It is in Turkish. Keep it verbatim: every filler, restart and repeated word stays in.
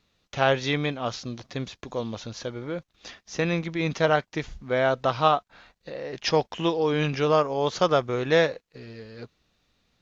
tercihimin aslında TeamSpeak olmasının sebebi, senin gibi interaktif veya daha e, çoklu oyuncular olsa da böyle e,